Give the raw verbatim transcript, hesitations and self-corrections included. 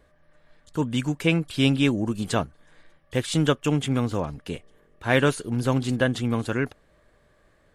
또 미국행 비행기에 오르기 전 백신 접종 증명서와 함께 바이러스 음성 진단 증명서를